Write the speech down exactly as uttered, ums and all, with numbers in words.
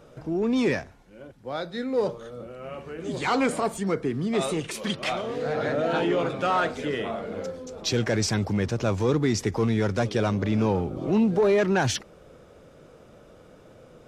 Cu unirea. Ba deloc. Ia lăsați-mă pe mine să explic. Iordache. Cel care s-a încumetat la vorbă este conul Iordache Lambrino, un boiernaș